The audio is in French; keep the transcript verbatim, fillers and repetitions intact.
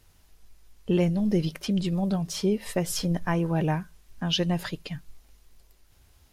Les noms des victimes du monde entier fascinent Aiwala, un jeune Africain.